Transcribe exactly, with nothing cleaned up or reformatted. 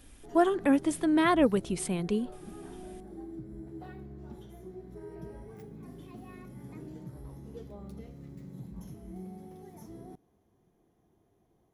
What on earth is the matter with you, Sandy?